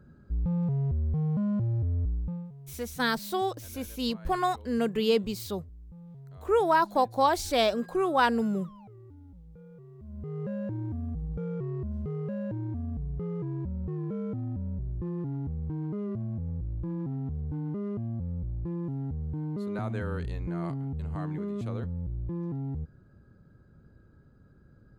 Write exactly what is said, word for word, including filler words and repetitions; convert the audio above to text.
Sisan so sisi pono nodoye bi so. Kuruwa kokko hye nkuruwa no mu. So now they're in uh, in harmony with each other.